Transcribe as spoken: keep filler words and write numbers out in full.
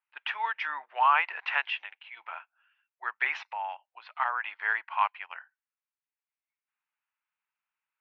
The tour drew wide attention in Cuba, where baseball was already very popular.